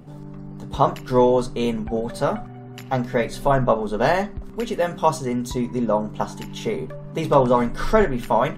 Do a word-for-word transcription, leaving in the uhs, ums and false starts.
The pump draws in water and creates fine bubbles of air, which it then passes into the long plastic tube. These bubbles are incredibly fine